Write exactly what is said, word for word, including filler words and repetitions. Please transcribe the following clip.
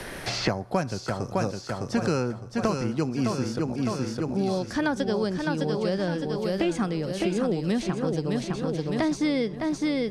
小罐的可乐，这个到底用意是用意是什么？我看到这个问题，我觉得非常的有趣，因为我没有想过这个，没有想过这个，但是但是。